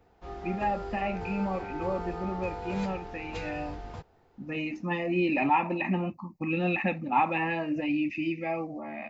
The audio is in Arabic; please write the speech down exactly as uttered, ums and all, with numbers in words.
في بقى بتاع الجيمر اللي هو ديفلوبر جيمر، زي زي اسمها دي الالعاب اللي احنا ممكن كلنا اللي احنا بنلعبها زي فيفا و-